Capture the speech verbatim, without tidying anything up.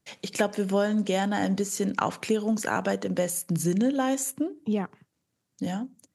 Ich glaube, wir wollen gerne ein bisschen Aufklärungsarbeit im besten Sinne leisten. Ja. Ja.